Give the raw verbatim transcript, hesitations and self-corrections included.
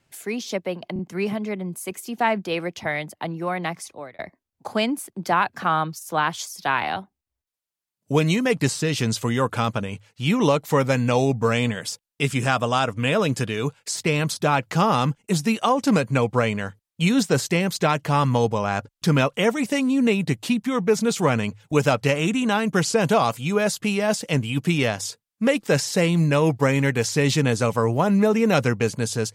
free shipping, and three hundred sixty-five day returns on your next order. Quince.com slash style. When you make decisions for your company, you look for the no-brainers. If you have a lot of mailing to do, Stamps dot com is the ultimate no-brainer. Use the Stamps dot com mobile app to mail everything you need to keep your business running with up to eighty-nine percent off U S P S and U P S. Make the same no-brainer decision as over one million other businesses